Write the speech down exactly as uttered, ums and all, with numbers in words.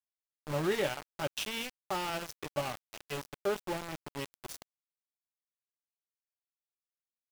Maria Hachi Paz Ibarra is the first woman to reach the